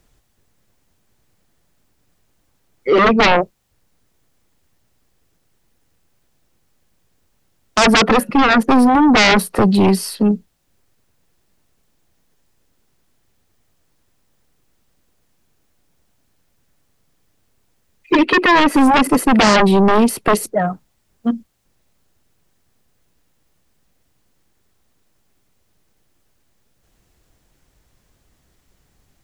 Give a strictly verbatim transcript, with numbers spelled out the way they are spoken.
Ele vai. As outras crianças não gostam disso. E que tem essas necessidades, né, especial.